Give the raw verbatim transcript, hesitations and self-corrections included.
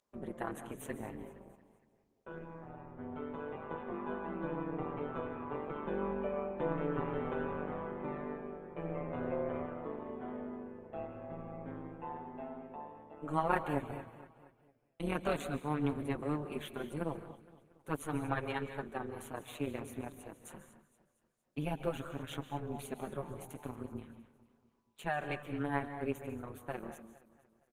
Британские цыгане. Глава первая. Я точно помню, где был и что делал в тот самый момент, когда мне сообщили о смерти отца. Я тоже хорошо помню все подробности того дня. Чарли Киннайр пристально уставился